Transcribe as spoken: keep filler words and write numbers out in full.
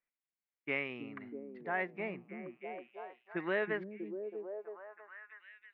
Gain. To die is gain. To live is